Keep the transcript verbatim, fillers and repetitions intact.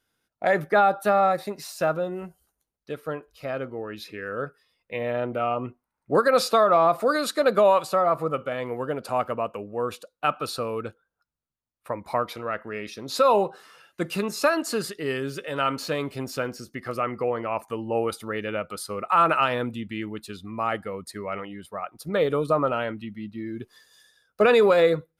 I've got, uh, I think, seven different categories here. And um, we're going to start off, we're just going to go up, start off with a bang, and we're going to talk about the worst episode from Parks and Recreation. So the consensus is, and I'm saying consensus because I'm going off the lowest rated episode on IMDb, which is my go-to. I don't use Rotten Tomatoes. I'm an IMDb dude. But anyway,